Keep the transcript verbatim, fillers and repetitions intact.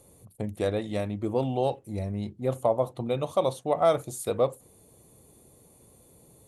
فهمت علي؟ يعني بظله يعني يرفع ضغطهم، لأنه خلص هو عارف السبب.